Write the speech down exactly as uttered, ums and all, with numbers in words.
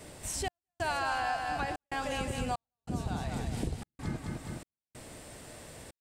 It's just uh, my family's not